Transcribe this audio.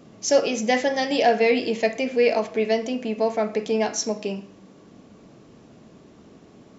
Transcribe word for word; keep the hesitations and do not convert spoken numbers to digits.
So it's definitely a very effective way of preventing people from picking up smoking